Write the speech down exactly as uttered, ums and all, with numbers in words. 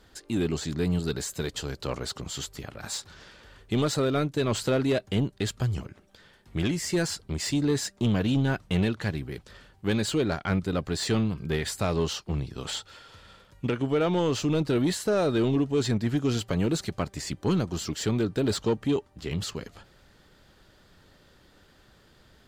y de los isleños del Estrecho de Torres con sus tierras. Y más adelante en Australia en español. Milicias, misiles y marina en el Caribe. Venezuela ante la presión de Estados Unidos. Recuperamos una entrevista de un grupo de científicos españoles que participó en la construcción del telescopio James Webb.